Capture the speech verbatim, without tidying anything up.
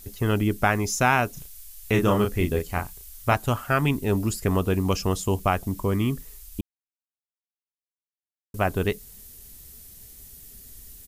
کناری بنی صدر ادامه پیدا کرد و تا همین امروز که ما داریم با شما صحبت میکنیم و داره